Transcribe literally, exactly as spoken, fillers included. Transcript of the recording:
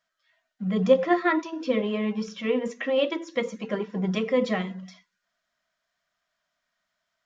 The Decker Hunting Terrier Registry was created specifically for the Decker Giant.